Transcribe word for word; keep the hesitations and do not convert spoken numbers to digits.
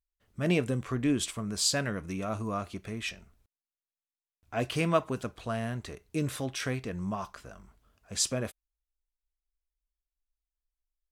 many of them produced from the center of the Yahoo occupation. I came up with a plan to infiltrate and mock them. I spent a